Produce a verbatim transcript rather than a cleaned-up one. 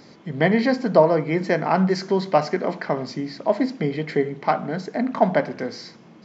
It manages the dollar against an undisclosed basket of currencies of its major trading partners and competitors